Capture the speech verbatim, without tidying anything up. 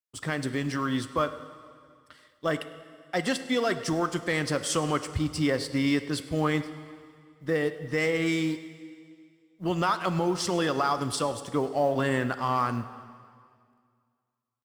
those kinds of injuries. But, like, I just feel like Georgia fans have so much P T S D at this point that they will not emotionally allow themselves to go all in on